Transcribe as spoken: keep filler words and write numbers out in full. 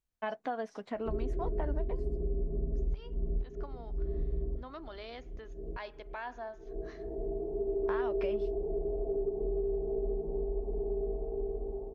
harta de escuchar lo mismo, tal vez. Sí, es como, no me molestes, ahí te pasas. Ah, ok.